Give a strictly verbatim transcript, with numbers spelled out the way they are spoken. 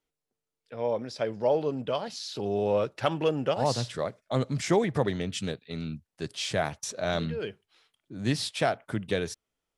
Oh, I'm going to say rolling dice or tumbling dice. Oh, that's right. I'm sure we probably mentioned it in the chat. Um, we do. This chat could get us